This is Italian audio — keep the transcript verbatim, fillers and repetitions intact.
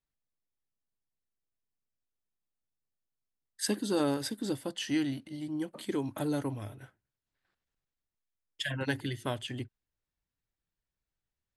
Sai cosa, sai cosa faccio io? Gli, gli gnocchi rom- alla romana. Cioè, non è che li faccio, li